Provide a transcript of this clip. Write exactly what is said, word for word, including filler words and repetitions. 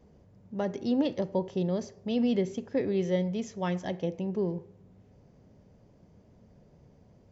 but the image of volcanoes may be the secret reason these wines are getting boo